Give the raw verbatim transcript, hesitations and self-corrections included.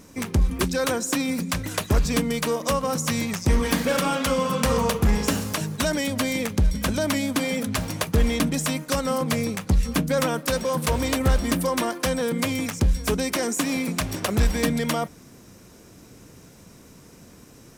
The jealousy, watching me go overseas. You will never know, no peace. Let me win, let me win. Winning this economy. Prepare a table for me right before my enemies, so they can see I'm living in my